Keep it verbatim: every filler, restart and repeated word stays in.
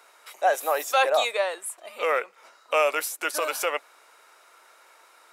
That is not easy Fuck to get you up. guys. I hate All right. you. Uh, there's, there's other seven.